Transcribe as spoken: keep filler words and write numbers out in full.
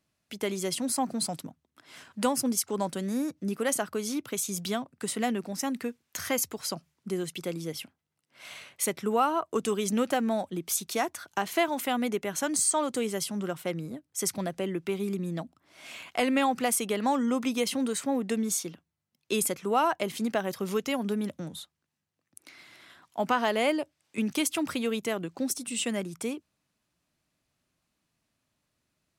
l'hospitalisation sans consentement. Dans son discours d'Antony, Nicolas Sarkozy précise bien que cela ne concerne que treize pour cent des hospitalisations. Cette loi autorise notamment les psychiatres à faire enfermer des personnes sans l'autorisation de leur famille. C'est ce qu'on appelle le péril imminent. Elle met en place également l'obligation de soins au domicile. Et cette loi, elle finit par être votée en deux mille onze. En parallèle, une question prioritaire de constitutionnalité